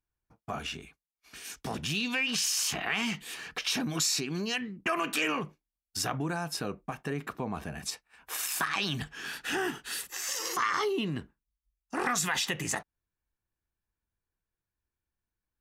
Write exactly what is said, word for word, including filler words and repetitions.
Paži. Podívej se, k čemu jsi mě donutil! Zaburácel Patrik Pomatenec. Fajn, fajn, rozvažte ty za...